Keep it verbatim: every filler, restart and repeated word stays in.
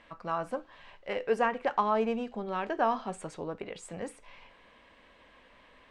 lazım. Ee, özellikle ailevi konularda daha hassas olabilirsiniz.